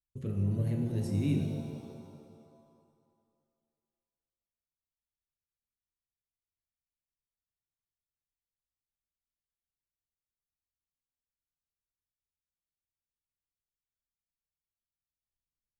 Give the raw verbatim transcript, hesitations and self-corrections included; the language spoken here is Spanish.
pero no nos hemos decidido.